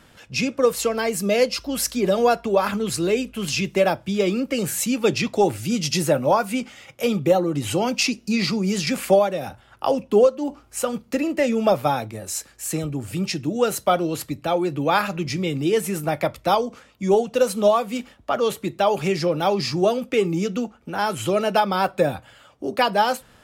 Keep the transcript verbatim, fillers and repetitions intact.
de profissionais médicos que irão atuar nos leitos de terapia intensiva de covid dezenove em Belo Horizonte e Juiz de Fora. Ao todo, são trinta e uma vagas, sendo vinte e duas para o Hospital Eduardo de Menezes, na capital, e outras nove para o Hospital Regional João Penido, na Zona da Mata. O cadastro